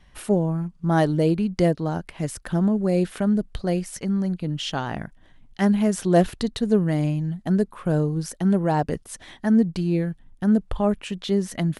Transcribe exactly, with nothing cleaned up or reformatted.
For my Lady Dedlock has come away from the place in Lincolnshire, and has left it to the rain, and the crows, and the rabbits, and the deer, and the partridges, and